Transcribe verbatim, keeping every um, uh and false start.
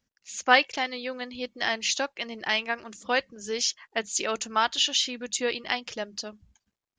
Zwei kleine Jungen hielten einen Stock in den Eingang und freuten sich, als die automatische Schiebetür ihn einklemmte.